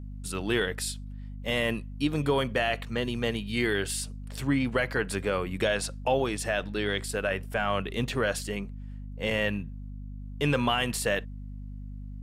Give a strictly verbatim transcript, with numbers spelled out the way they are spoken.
the lyrics. And even going back many, many years, three records ago, you guys always had lyrics that I found interesting and in the mindset